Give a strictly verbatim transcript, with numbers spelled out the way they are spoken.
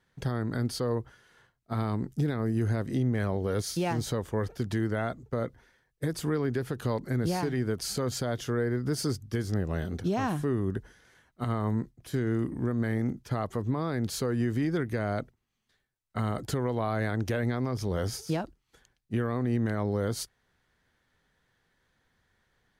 time. And so, um, you know, you have email lists yeah. and so forth to do that. But it's really difficult in a yeah. city that's so saturated. This is Disneyland yeah. of food um, to remain top of mind. So you've either got uh, to rely on getting on those lists, yep. your own email list,